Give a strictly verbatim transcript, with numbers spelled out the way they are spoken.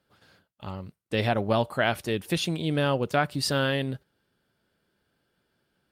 Um, they had a well-crafted phishing email with DocuSign.